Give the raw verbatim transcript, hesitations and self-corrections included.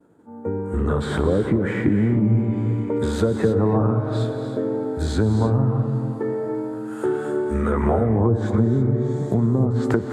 На Сватівщині затяглась зима, немов весни у нас тепер.